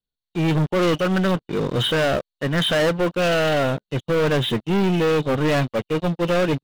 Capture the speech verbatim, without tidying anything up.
Y concuerdo totalmente contigo, o sea, en esa época el juego era asequible, corría en cualquier computador,